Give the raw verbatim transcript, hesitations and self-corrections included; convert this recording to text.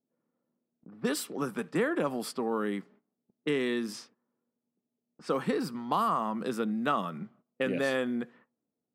This, the Daredevil story is, so his mom is a nun, and yes. then